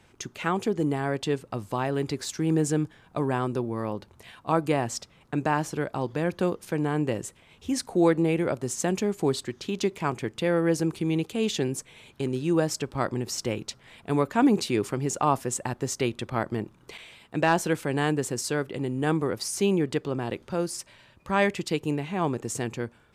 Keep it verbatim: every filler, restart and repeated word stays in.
to counter the narrative of violent extremism around the world. Our guest, Ambassador Alberto Fernandez. He's coordinator of the Center for Strategic Counterterrorism Communications in the U S Department of State. And we're coming to you from his office at the State Department. Ambassador Fernandez has served in a number of senior diplomatic posts prior to taking the helm at the center